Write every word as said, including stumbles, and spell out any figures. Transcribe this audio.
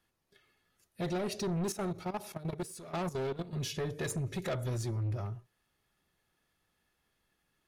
Er gleicht dem Nissan Pathfinder bis zur A-Säule und stellt dessen Pickup-Version dar.